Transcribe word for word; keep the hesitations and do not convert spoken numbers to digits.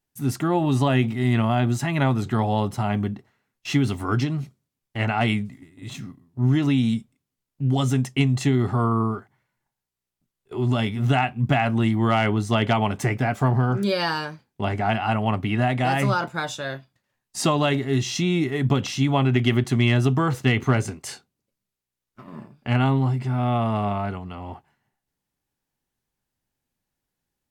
this girl was like, you know, I was hanging out with this girl all the time, but she was a virgin, and I really wasn't into her like that badly where I was like, I want to take that from her. Yeah. Like, I, I don't want to be that guy. That's a lot of pressure. So, like, she, but she wanted to give it to me as a birthday present. And I'm like, oh, I don't know.